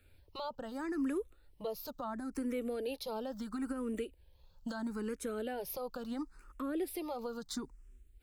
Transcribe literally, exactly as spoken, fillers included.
మా ప్రయాణంలో బస్సు పాడవుతుందేమో అని చాలా దిగులుగా ఉంది. దానివల్ల చాలా అసౌకర్యం, ఆలస్యం అవ్వవచ్చు.